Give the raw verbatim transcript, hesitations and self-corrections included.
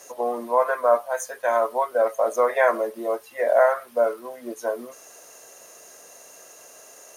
به عنوان مبحث تحول در فضای عملیاتی امن بر روی زمین